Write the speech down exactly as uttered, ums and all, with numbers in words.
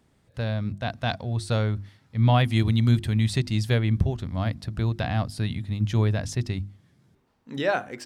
Um, that that also, in my view, when you move to a new city, is very important, right? To build that out so that you can enjoy that city. Yeah,